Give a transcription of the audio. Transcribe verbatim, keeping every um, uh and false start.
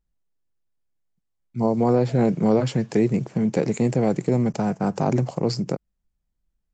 ما هو ما هو ده عشان ما هو ده عشان التريننج، فاهم انت؟ لكن انت بعد كده لما تع- تتعلم خلاص انت